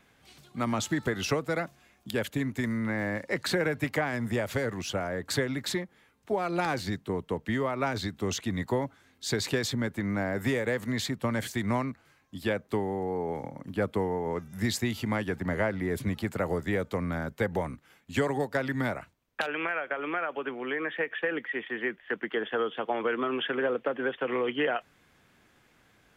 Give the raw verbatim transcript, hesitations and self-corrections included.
να μας πει περισσότερα για αυτήν την εξαιρετικά ενδιαφέρουσα εξέλιξη που αλλάζει το τοπίο, αλλάζει το σκηνικό σε σχέση με την διερεύνηση των ευθυνών για το, για το δυστύχημα, για τη μεγάλη εθνική τραγωδία των Τεμπών. Γιώργο, καλημέρα. Καλημέρα, καλημέρα από τη Βουλή. Είναι σε εξέλιξη η συζήτηση επίκαιρης ερώτησης. Ακόμα περιμένουμε σε λίγα λεπτά τη δευτερολογία.